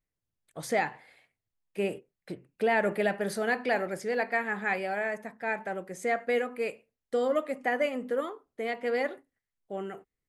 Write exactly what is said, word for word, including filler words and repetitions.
O sea, que, que, claro, que la persona, claro, recibe la caja, ajá, y ahora estas cartas, lo que sea, pero que todo lo que está dentro tenga que ver con